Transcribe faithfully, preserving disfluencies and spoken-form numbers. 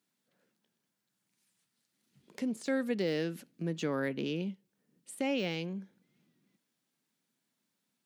conservative majority saying,